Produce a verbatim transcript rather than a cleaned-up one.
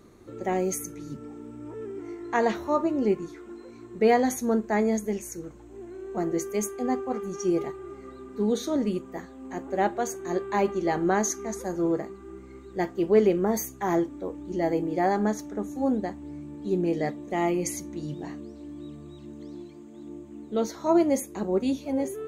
traes vivo. A la joven le dijo, ve a las montañas del sur. Cuando estés en la cordillera, tú solita atrapas al águila más cazadora, la que vuele más alto y la de mirada más profunda, y me la traes viva. Los jóvenes aborígenes